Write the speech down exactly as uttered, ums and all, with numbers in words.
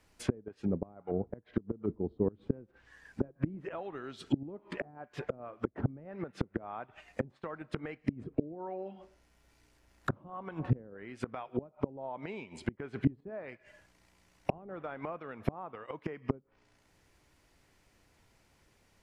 say this in the Bible, extra biblical source, says that these elders looked at uh, the commandments of God and started to make these oral commentaries about what the law means. Because if you say, honor thy mother and father, okay, but